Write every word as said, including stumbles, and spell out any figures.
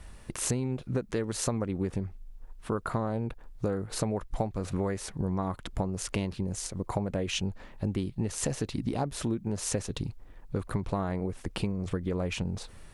It seemed that there was somebody with him, for a kind, though somewhat pompous voice remarked upon the scantiness of accommodation and the necessity, the absolute necessity, of complying with the king's regulations.